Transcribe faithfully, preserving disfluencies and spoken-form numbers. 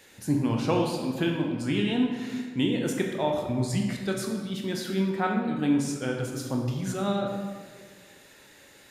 Es sind nicht nur Shows und Filme und Serien, nee, es gibt auch Musik dazu, die ich mir streamen kann. Übrigens, das ist von Deezer.